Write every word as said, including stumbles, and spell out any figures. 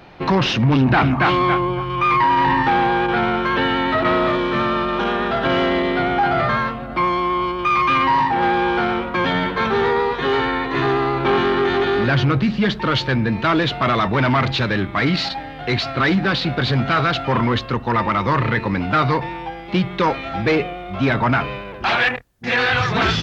Cosmundano. Las noticias trascendentales para la buena marcha del país, extraídas y presentadas por nuestro colaborador recomendado, Tito B. Diagonal.